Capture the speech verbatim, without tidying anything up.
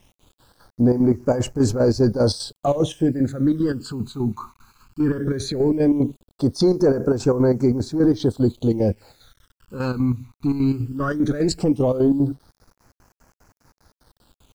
nämlich beispielsweise, dass aus für den Familienzuzug die Repressionen, gezielte Repressionen gegen syrische Flüchtlinge, ähm, die neuen Grenzkontrollen